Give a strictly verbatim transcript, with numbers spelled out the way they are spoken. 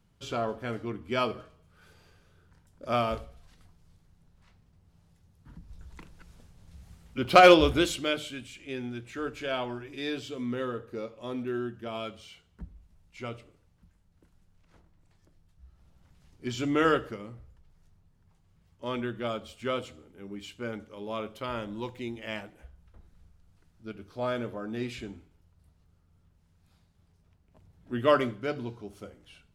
shower kind of go together. Uh, the title of this message in the church hour is America Under God's Judgment. Is America under God's judgment? And we spent a lot of time looking at the decline of our nation regarding biblical things.